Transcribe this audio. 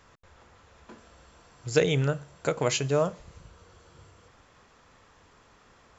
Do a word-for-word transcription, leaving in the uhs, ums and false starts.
взаимно как ваши дела